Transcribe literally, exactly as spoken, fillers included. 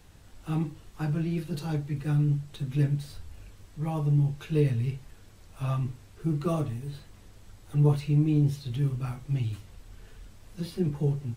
um, I believe that I've begun to glimpse rather more clearly um, who God is and what he means to do about me. This is important